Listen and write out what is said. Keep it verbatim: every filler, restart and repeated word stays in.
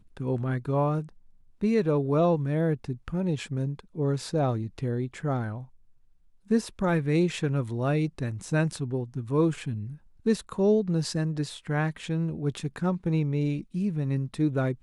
O my God, be it a well-merited punishment or a salutary trial. This privation of light and sensible devotion, this coldness and distraction which accompany me even into Thy